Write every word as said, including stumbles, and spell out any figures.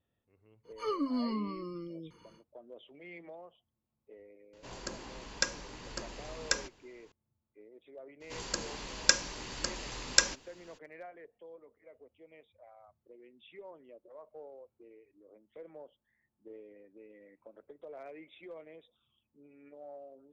Uh-huh. eh, ahí, cuando, cuando asumimos, eh, tratado de que eh, ese gabinete, en términos generales, todo lo que era cuestiones a prevención y a trabajo de los enfermos de, de, con respecto a las adicciones, no,